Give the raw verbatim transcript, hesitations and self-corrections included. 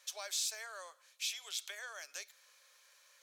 His wife Sarah, she was barren. They